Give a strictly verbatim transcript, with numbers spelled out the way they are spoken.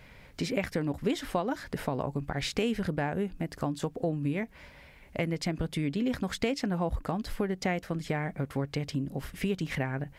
Het is echter nog wisselvallig. Er vallen ook een paar stevige buien met kans op onweer. En de temperatuur die ligt nog steeds aan de hoge kant voor de tijd van het jaar. Het wordt dertien of veertien graden.